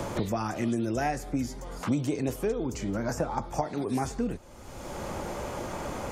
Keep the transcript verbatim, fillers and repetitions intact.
provide. And then the last piece, we get in the field with you. Like I said, I partner with my students.